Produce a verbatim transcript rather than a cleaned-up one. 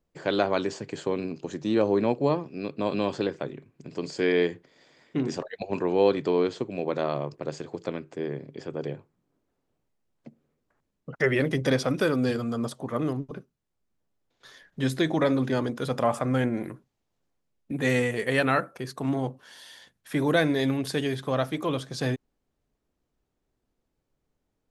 dejar las balizas que son positivas o inocuas, no, no, no hacerles daño. Entonces, Mm. desarrollamos un robot y todo eso como para, para hacer justamente esa tarea. Qué bien, qué interesante dónde, dónde andas currando, hombre. Yo estoy currando últimamente, o sea, trabajando en de A and R, que es como figura en, en un sello discográfico los que se